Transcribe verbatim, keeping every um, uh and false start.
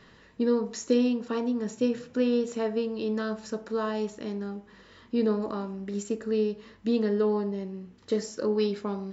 you know staying finding a safe place, having enough supplies, and um, you know um, basically being alone and just away from